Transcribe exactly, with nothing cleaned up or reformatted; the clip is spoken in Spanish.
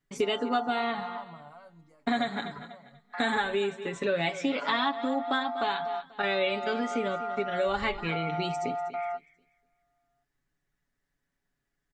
Decir a tu papá. Mamá, ya quedamos en una. Ajá, viste, se lo voy a decir a tu papá para ver entonces si no, si no lo vas a querer, viste.